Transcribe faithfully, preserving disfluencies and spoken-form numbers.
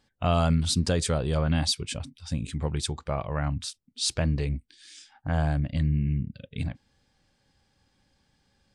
um, some data out of the O N S, which I, I think you can probably talk about around spending um, in, you know,